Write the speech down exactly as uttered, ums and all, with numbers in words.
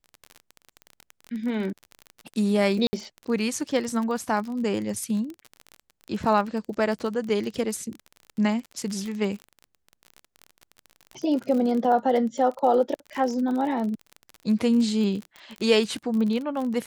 Uhum. E aí, Isso. por isso que eles não gostavam dele, assim, e falavam que a culpa era toda dele querer se, né, se desviver. Sim, porque o menino tava parando de ser alcoólatra por causa do namorado. Entendi. E aí, tipo, o menino não, def-